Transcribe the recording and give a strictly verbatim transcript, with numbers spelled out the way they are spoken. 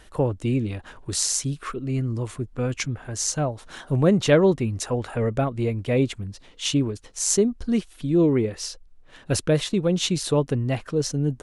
Cordelia was secretly in love with Bertram herself, and when Geraldine told her about the engagement, she was simply furious, especially when she saw the necklace and the